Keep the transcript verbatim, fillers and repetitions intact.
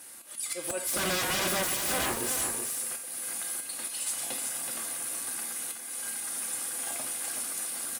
Eu vou adicionar as opções.